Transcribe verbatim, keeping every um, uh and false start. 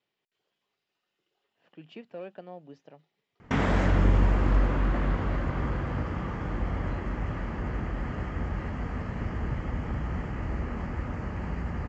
Включи второй канал быстро.